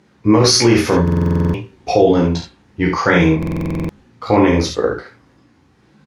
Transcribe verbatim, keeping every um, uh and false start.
mostly from Poland, Ukraine, Königsberg.